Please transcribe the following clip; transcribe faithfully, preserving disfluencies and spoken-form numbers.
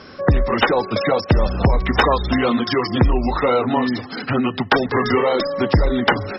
Не прощался часто, бабки в кассу, я надежней новых аэрмаксов. Я на тупом пробираюсь с начальником,